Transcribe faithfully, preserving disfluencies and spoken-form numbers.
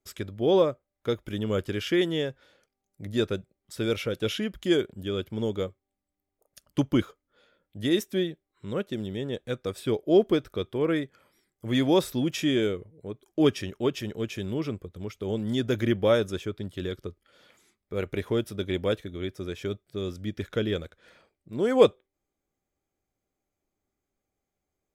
баскетбола, как принимать решения, где-то совершать ошибки, делать много тупых действий, но, тем не менее, это все опыт, который в его случае вот, очень-очень-очень нужен, потому что он не догребает за счет интеллекта. Приходится догребать, как говорится, за счет сбитых коленок. Ну и вот,